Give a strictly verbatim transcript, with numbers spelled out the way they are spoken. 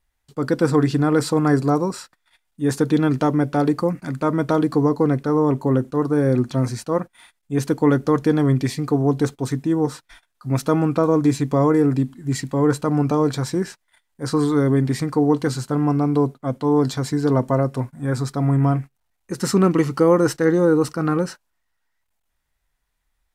Los paquetes originales son aislados y este tiene el tab metálico. El tab metálico va conectado al colector del transistor y este colector tiene veinticinco voltios positivos. Como está montado al disipador y el disipador está montado al chasis, esos veinticinco voltios se están mandando a todo el chasis del aparato y eso está muy mal. Este es un amplificador de estéreo de dos canales.